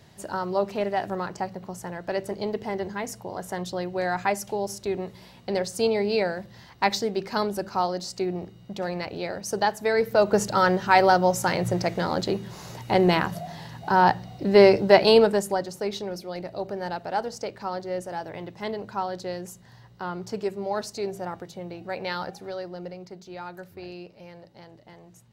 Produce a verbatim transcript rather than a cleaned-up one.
It's um, located at Vermont Technical Center, but it's an independent high school, essentially, where a high school student in their senior year actually becomes a college student during that year. So that's very focused on high-level science and technology and math. Uh, the, the aim of this legislation was really to open that up at other state colleges, at other independent colleges, um, to give more students that opportunity. Right now, it's really limiting to geography and, and, and